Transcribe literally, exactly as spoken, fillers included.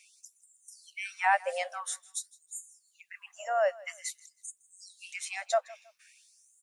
Y ya teniendo su permitido desde su dos mil dieciocho,